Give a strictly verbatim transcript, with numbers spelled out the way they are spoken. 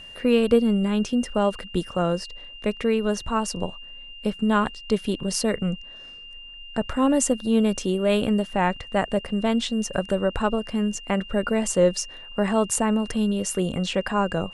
Created in nineteen twelve could be closed, victory was possible. If not, defeat was certain. A promise of unity lay in the fact that the conventions of the Republicans and Progressives were held simultaneously in Chicago.